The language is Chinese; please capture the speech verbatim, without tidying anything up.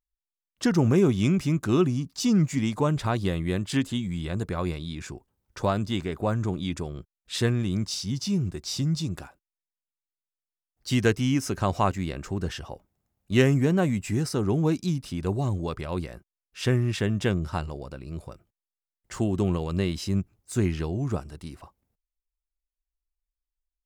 这种没有荧屏隔离、近距离观察演员肢体语言的表演艺术，传递给观众一种身临其境的亲近感。记得第一次看话剧演出的时候，演员那与角色融为一体的忘我表演，深深震撼了我的灵魂，触动了我内心最柔软的地方。